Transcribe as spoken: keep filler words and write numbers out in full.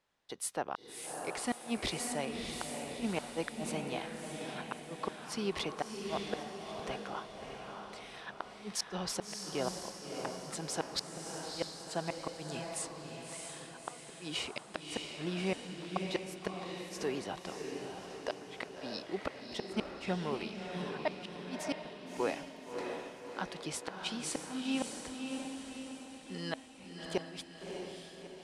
představa, jak se na ní přisejít, tím jazyk mezi ně a kluci ji přitáhnu, aby utekla. A nic z toho se neudělalo. Jsem se postavila, dělala jsem jako by nic. A víš, tak se blíží, že stojí za to. Ta Aška ví úplně přesně, o čem mluví. A ještě víc mě kupuje. A to ti stačí se podívat? Ne, chtěla bych